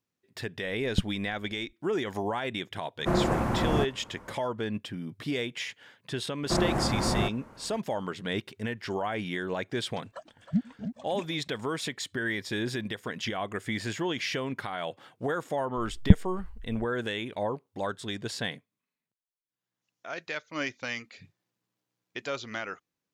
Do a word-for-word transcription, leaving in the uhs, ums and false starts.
today as we navigate really a variety of topics, from tillage to carbon to pH to some mistakes he's seeing some farmers make in a dry year like this one. All of these diverse experiences in different geographies has really shown Kyle where farmers differ and where they are largely the same. I definitely think it doesn't matter